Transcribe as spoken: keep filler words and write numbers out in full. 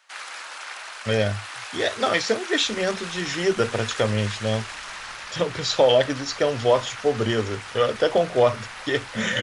É. E é não, isso é um investimento de vida praticamente, né. Tem um pessoal lá que diz que é um voto de pobreza. Eu até concordo, porque